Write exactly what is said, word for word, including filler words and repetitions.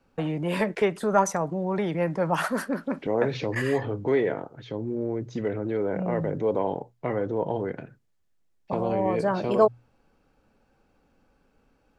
鱼，你也可以住到小木屋里面，对吧？主要是小木屋很贵呀，小木屋基本上就在二百嗯，多刀，二百多澳元，相当哦，这于相当样一个